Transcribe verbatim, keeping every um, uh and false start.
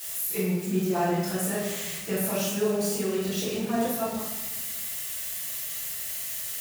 im medialen Interesse, der verschwörungstheoretische Inhalte verbreitet.